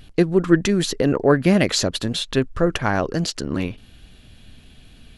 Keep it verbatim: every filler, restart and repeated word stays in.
It would reduce an organic substance to protyle instantly.